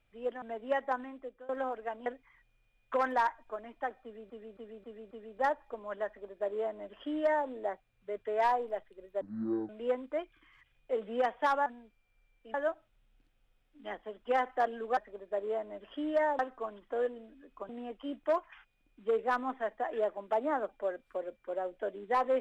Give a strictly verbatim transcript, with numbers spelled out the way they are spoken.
dieron inmediatamente todos los organismos con la con esta actividad, como la Secretaría de Energía, la B P A y la Secretaría de Ambiente. El día sábado me acerqué hasta el lugar de la Secretaría de Energía con todo el, con mi equipo, llegamos hasta y acompañados por, por, por autoridades